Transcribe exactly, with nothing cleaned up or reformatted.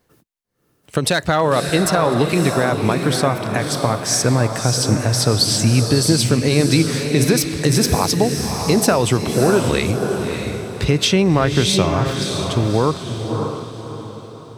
From Tech Power Up, Intel looking to grab Microsoft Xbox semi-custom S O C business from A M D. Is this is this possible? Intel is reportedly pitching Microsoft to work